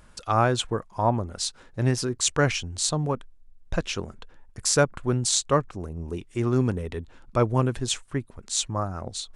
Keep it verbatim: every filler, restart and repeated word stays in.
His eyes were ominous, and his expression somewhat petulant, except when startlingly illuminated by one of his frequent smiles.